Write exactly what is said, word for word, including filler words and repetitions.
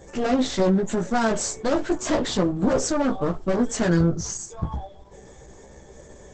Legislation provides no protection whatsoever for the tenants.